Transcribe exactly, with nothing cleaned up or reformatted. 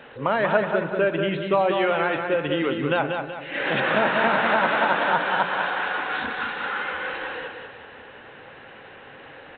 My husband said he saw you, and I said he was nuts.